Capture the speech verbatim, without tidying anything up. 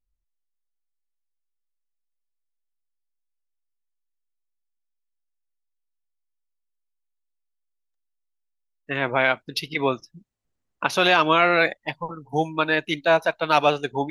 হ্যাঁ ভাই, আপনি ঠিকই বলছেন। আসলে আমার এখন ঘুম মানে তিনটা চারটা না বাজলে ঘুম